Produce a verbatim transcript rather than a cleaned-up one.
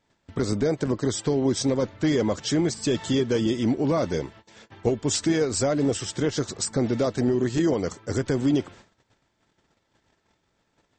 Прэзідэнты выкарыстоўваюць нават тыя магчымасці, якія дае ім улады. Паўпустыя залі на сустрэчах з кандыдатамі ў рэгіёнах – гэта вынік